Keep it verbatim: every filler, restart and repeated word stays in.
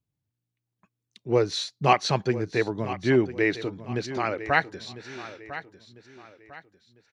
was not something that they were going to do based on missed time at practice.